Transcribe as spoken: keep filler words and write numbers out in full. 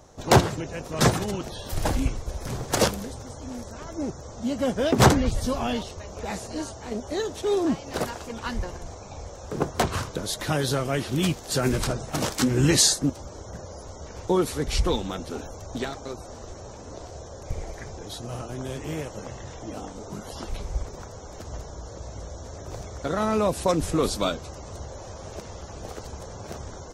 Tut mit etwas Mut. Die. Du müsstest ihnen sagen, wir gehören nicht zu euch. Das ist ein Irrtum. Einer nach dem anderen. Das Kaiserreich liebt seine verdammten Listen. Ulfric Sturmmantel. Jarl. Es war eine Ehre, Jarl Ulfric. Ralof von Flusswald.